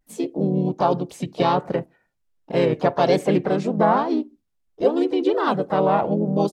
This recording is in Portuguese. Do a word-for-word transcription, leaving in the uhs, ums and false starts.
o, o tal do psiquiatra é, que aparece ali para ajudar, e eu não entendi nada, tá lá, o moço